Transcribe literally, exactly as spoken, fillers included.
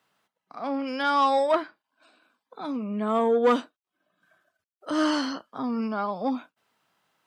Oh no. Oh no. Uh, oh no.